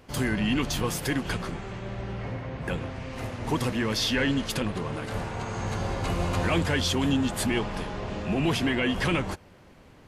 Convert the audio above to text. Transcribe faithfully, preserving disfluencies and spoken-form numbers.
とより命は捨てる覚悟だが、こたびは試合に来たのではない。蘭海上人に詰め寄って桃姫がいかなく